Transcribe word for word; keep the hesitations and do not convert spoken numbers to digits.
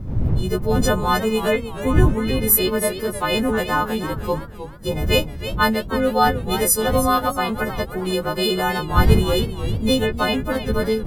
இது போன்ற மாதிரிகள் குழு உள்ளீடு செய்வதற்கு பயனுள்ளதாக இருக்கும். எனவே அந்த குழுவால் மிக சுலபமாக பயன்படுத்தக்கூடிய வகையிலான மாதிரியை நீங்கள் பயன்படுத்துவது